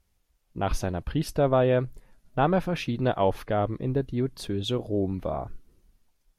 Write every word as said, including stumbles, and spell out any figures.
Nach seiner Priesterweihe nahm er verschiedene Aufgaben in der Diözese Rom wahr.